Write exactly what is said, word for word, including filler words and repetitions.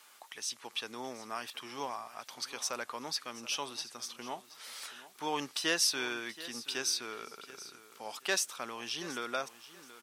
classique pour piano, on arrive toujours à, à transcrire ça à l'accordéon, c'est quand même une chance de cet instrument. Pour une pièce euh, qui est une pièce euh, pour orchestre à l'origine, le, là,